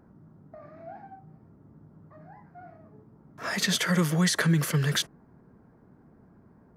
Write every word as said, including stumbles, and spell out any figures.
I just heard a voice coming from next